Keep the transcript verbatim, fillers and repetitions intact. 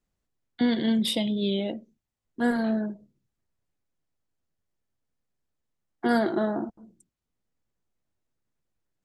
嗯嗯，悬疑。嗯嗯嗯